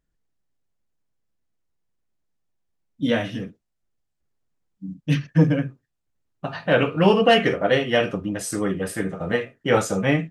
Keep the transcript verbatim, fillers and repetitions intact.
いやいや。あ、ロロードバイクとかね、やるとみんなすごい痩せるとかね、言いますよね。